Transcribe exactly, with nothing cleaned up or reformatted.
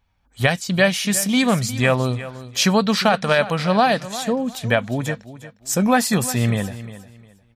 Я тебя счастливым сделаю. Чего душа твоя пожелает, все у тебя будет. Согласился Емеля.